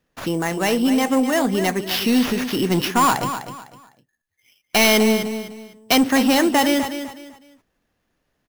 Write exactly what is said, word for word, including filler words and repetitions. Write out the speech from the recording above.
see my way, he never will. He never chooses to even try. And, and for him, that is